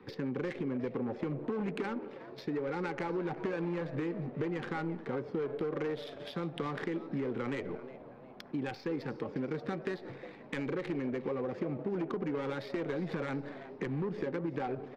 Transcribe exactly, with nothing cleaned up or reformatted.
en régimen de promoción pública se llevarán a cabo en las pedanías de Beniaján, Cabezo de Torres, Santo Ángel y El Ranero. Y las seis actuaciones restantes en régimen de colaboración público-privada se realizarán en Murcia capital